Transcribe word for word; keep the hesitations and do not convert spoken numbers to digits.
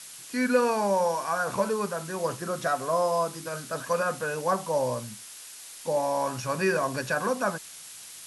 Estilo, a ver, Hollywood antiguo, estilo Charlotte y todas estas cosas, pero igual con, con sonido, aunque Charlotte también.